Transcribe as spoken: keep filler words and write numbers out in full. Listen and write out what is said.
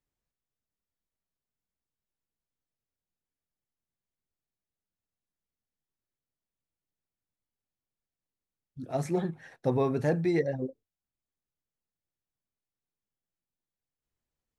اصلا طب بتحبي؟